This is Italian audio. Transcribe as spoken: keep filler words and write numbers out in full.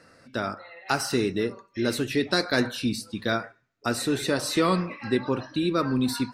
Ha sede la società calcistica Asociación Deportiva Municipal.